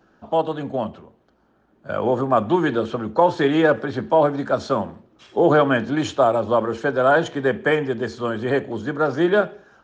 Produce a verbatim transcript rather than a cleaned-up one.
A pauta do encontro. É, houve uma dúvida sobre qual seria a principal reivindicação, ou realmente listar as obras federais que dependem de decisões de recursos de Brasília,